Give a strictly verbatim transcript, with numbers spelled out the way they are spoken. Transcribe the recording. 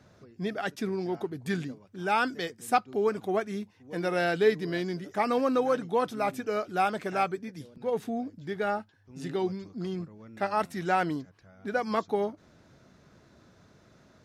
ni ɓe accirwol ngol koɓe dilli laamɓe sappo woni ko waɗi e nder leydi men ndi kano wonno woodi goto laatiɗo laamake laaɓe ɗiɗi go'o fuu diga jigaw min kan arti laami ɗiɗaɓe makko